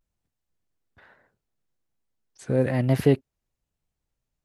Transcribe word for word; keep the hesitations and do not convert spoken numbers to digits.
sir N F A